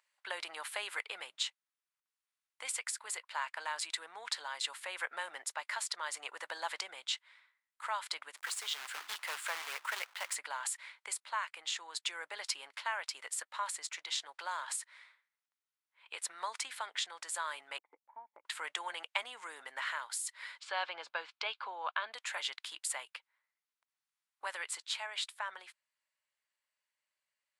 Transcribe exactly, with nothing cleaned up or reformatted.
uploading your favorite image. This exquisite plaque allows you to immortalize your favorite moments by customizing it with a beloved image. Crafted with precision from eco-friendly acrylic plexiglass, this plaque ensures durability and clarity that surpasses traditional glass. Its multifunctional design makes it perfect for adorning any room in the house, serving as both decor and a treasured keepsake. Whether it's a cherished family